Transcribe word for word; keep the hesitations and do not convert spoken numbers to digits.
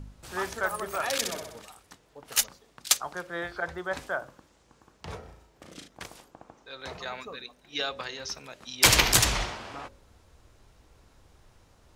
credit card দিবা প্রত্যেক মাসে আমাকে ক্রেডিট কার্ড দিবে একটা তাহলে কি আমাদের ইয়া ভাই আছে না ইয়া